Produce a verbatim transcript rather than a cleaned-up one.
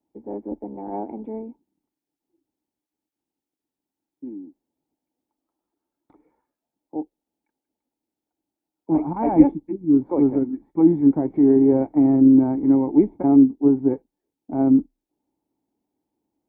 It goes with a neuro injury. Hmm. Well, well high I guess I C was, was an exclusion criteria, and uh, you know what we found was that um,